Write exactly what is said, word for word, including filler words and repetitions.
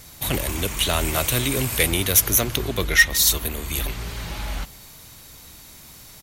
Am Wochenende planen Natalie und Benny, das gesamte Obergeschoss zu renovieren.